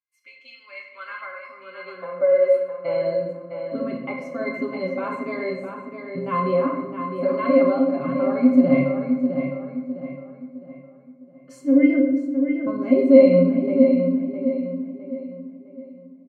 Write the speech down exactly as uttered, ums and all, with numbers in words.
Speaking with one of our community members and Lumen experts and ambassadors, Nadia. Nadia. So Nadia, welcome. How are you today? How are you today? How are you today? How are you today? How are you today? Amazing. Amazing. Amazing.